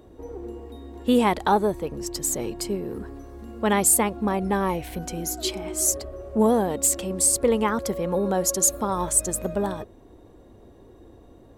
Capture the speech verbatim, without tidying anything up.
He had other things to say, too. When I sank my knife into his chest, words came spilling out of him almost as fast as the blood.